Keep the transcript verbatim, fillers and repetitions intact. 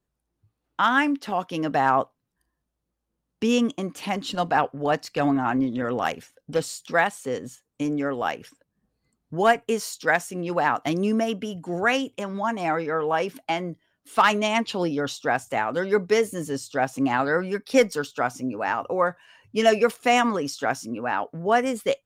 I'm talking about being intentional about what's going on in your life, the stresses in your life. What is stressing you out? And you may be great in one area of your life and financially you're stressed out, or your business is stressing out, or your kids are stressing you out, or, you know, your family's stressing you out. What is the